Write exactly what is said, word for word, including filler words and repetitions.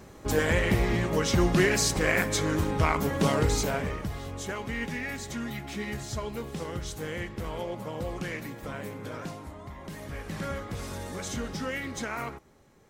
Day was your wrist tattoo, Bible verse say. Tell me this to your kids on the first day. Don't hold anything. What's your dream job?